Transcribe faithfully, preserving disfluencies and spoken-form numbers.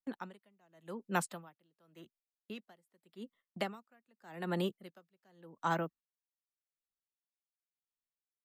American డాలర్లు నష్టం వాటిల్లుతోంది. ఈ పరిస్థితికి డెమోక్రాట్లు కారణమని రిపబ్లికన్లు ఆరోపించారు.